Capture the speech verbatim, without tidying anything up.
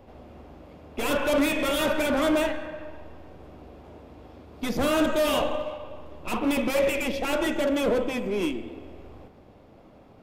क्या कभी बनासकांठा में किसान को अपनी बेटी की शादी करनी होती थी